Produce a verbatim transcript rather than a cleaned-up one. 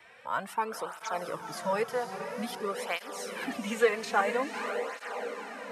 Anfangs und wahrscheinlich auch bis heute nicht nur Fans dieser Entscheidung.